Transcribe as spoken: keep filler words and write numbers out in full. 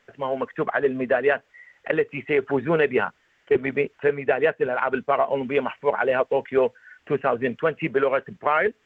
ما هو مكتوب على الميداليات التي سيفوزون بها. في ميداليات الألعاب البارالمبية محفور عليها طوكيو ألفين وعشرين بلغة برايل.